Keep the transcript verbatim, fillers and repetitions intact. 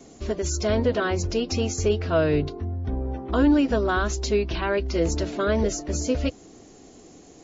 for the standardized D T C code. Only the last two characters define the specific